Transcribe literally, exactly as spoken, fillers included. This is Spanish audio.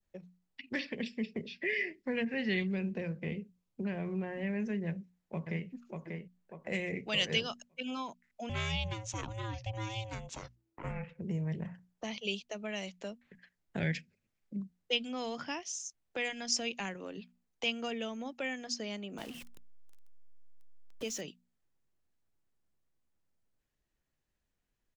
Pero eso yo inventé, ok. No, nadie me enseñó. Ok, ok. Eh, co- Bueno, eh, tengo, tengo una adivinanza, una última adivinanza. ah, dímela. ¿Estás lista para esto? A ver. Tengo hojas, pero no soy árbol. Tengo lomo, pero no soy animal. ¿Qué soy?